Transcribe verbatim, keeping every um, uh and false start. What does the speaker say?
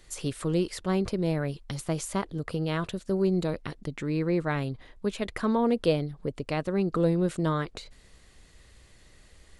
he fully explained to Mary as they sat looking out of the window at the dreary rain which had come on again with the gathering gloom of night.